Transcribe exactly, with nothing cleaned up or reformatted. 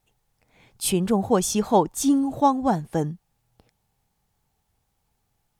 群众获悉后惊慌万分。